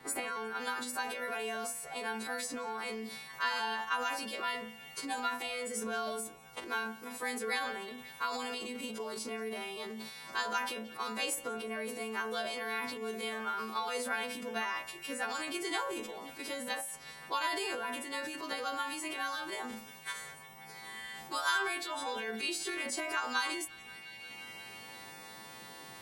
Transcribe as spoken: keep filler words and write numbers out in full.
stay on. I'm not just like everybody else, and I'm personal, and I, I like to get my to know my fans as well as my, my friends around me. I want to meet new people each and every day, and I like it on Facebook and everything. I love interacting with them. I'm always writing people back because I want to get to know people, because that's what I do. I get to know people, they love my music, and I love them. Well, I'm Rachel Holder. Be sure to check out my new